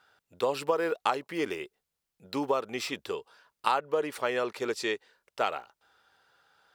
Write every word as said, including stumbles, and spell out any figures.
দশ বারের আইপিএলে দুবার নিষিদ্ধ, আটবারই ফাইনাল খেলেছে তারা।